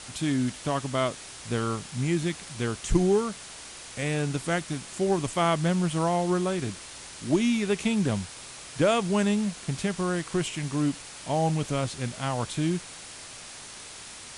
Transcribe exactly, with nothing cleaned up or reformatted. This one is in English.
to talk about their music, their tour, and the fact that four of the five members are all related. We the Kingdom, Dove-winning contemporary Christian group, on with us in hour two.